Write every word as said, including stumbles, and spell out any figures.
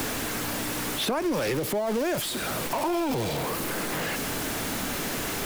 Suddenly, the fog lifts. Oh!